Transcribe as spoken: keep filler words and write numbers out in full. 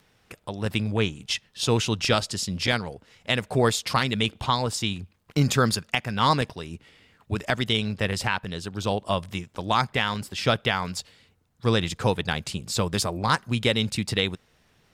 a living wage, social justice in general, and of course trying to make policy in terms of economically with everything that has happened as a result of the, the lockdowns, the shutdowns related to COVID nineteen. So there's a lot we get into today with